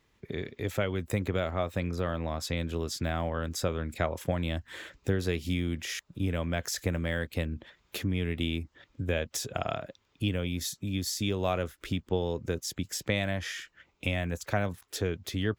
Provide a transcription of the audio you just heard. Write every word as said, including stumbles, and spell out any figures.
if I would think about how things are in Los Angeles now or in Southern California, there's a huge, you know, Mexican-American community that, uh, you know, you you see a lot of people that speak Spanish. And it's kind of, to, to your